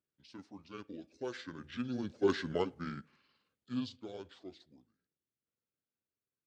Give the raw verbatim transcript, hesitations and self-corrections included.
So, for example, a question, a genuine question might be, is God trustworthy?